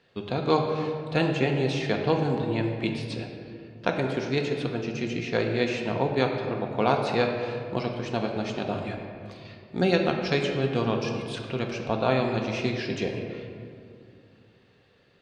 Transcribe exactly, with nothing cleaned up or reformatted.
lutego ten dzień jest Światowym Dniem Pizzy. Tak więc już wiecie, co będziecie dzisiaj jeść na obiad albo kolację, może ktoś nawet na śniadanie. My jednak przejdźmy do rocznic, które przypadają na dzisiejszy dzień.